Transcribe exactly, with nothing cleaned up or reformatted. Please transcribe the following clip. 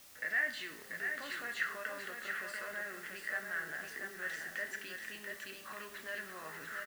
Radził, by posłać chorą do profesora Ludwika Manna z Uniwersyteckiej Kliniki Chorób Nerwowych.